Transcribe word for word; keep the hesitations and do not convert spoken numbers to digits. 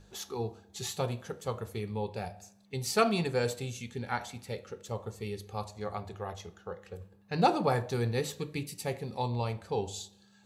school to study cryptography in more depth. In some universities, you can actually take cryptography as part of your undergraduate curriculum. Another way of doing this would be to take an online course.